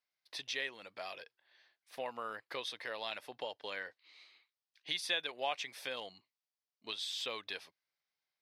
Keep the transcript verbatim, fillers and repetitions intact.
to Jalen about it, former Coastal Carolina football player. He said that watching film was so difficult.